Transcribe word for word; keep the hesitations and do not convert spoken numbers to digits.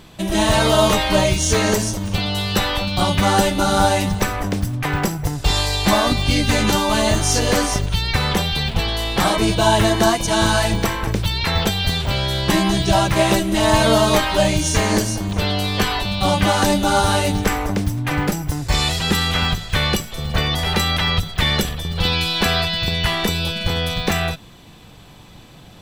Narrow places of my mind won't give you no answers. I'll be biding my time in the dark and narrow places of my mind.